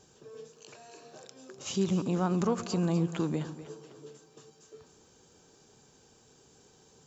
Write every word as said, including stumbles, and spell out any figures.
фильм иван бровкин на ютубе